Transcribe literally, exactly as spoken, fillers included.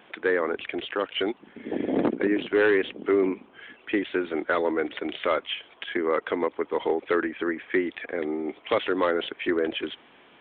today on its construction. I used various boom pieces and elements and such to uh, come up with the whole thirty-three feet and plus or minus a few inches